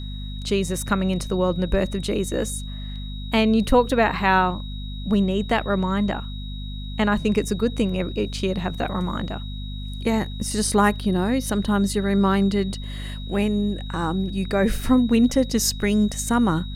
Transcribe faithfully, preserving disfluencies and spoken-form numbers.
Jesus coming into the world and the birth of Jesus. And you talked about how we need that reminder. And I think it's a good thing each year to have that reminder. Yeah, it's just like, you know, sometimes you're reminded when um, you go from winter to spring to summer.